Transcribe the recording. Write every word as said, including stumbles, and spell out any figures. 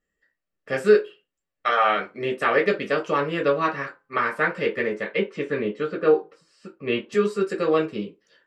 可是，呃，你找一个比较专业的话，他马上可以跟你讲，诶，其实你就是个是你就是这个问题，